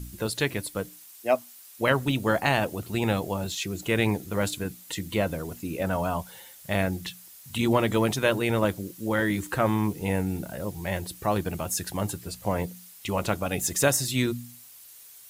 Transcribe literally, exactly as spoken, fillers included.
those tickets, but yep. where we were at with Lena was she was getting the rest of it together with the N O L. And do you want to go into that, Lena, like where you've come in? Oh, man, it's probably been about six months at this point. Do you want to talk about any successes you